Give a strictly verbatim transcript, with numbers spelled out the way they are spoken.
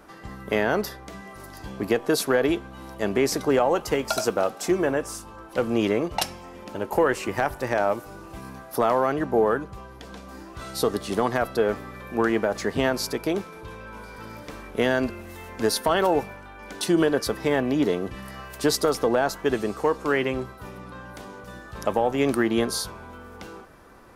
And we get this ready, and basically all it takes is about two minutes of kneading. And of course you have to have flour on your board so that you don't have to worry about your hands sticking. And this final two minutes of hand kneading just does the last bit of incorporating of all the ingredients